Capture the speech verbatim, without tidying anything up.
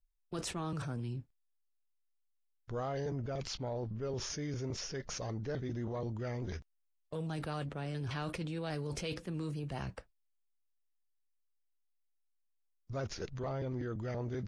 What's wrong, honey? Brian got Smallville Season six on D V D while grounded. Oh my god, Brian, how could you? I will take the movie back. That's it, Brian, you're grounded.